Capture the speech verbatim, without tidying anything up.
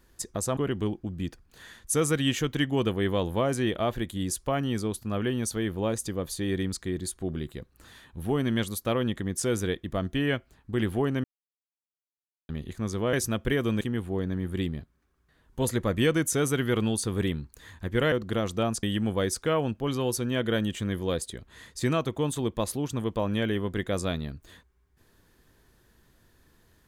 а сам вскоре был убит. Цезарь еще три года воевал в Азии, Африке и Испании за установление своей власти во всей Римской республике. Войны между сторонниками Цезаря и Помпея были войнами, их называясь на преданными войнами в Риме. После победы Цезарь вернулся в Рим. Опирая гражданские ему войска, он пользовался неограниченной властью. Сенат и консулы послушно выполняли его приказания.